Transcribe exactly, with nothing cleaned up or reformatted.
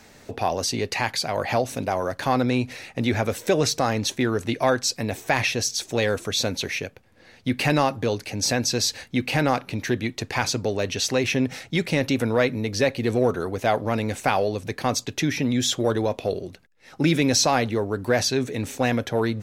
policy attacks our health and our economy, and you have a Philistine's fear of the arts and a fascist's flair for censorship. You cannot build consensus. You cannot contribute to passable legislation. You can't even write an executive order without running afoul of the Constitution you swore to uphold. Leaving aside your regressive, inflammatory,